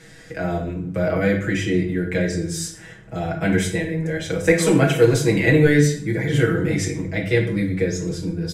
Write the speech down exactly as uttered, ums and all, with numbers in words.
Um, but I appreciate your guys' uh, understanding there. So thanks so much for listening. Anyways, you guys are amazing. I can't believe you guys listen to this.